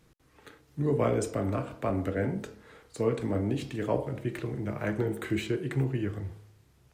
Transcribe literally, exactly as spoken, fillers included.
Nur weil es beim Nachbarn brennt, sollte man nicht die Rauchentwicklung in der eigenen Küche ignorieren.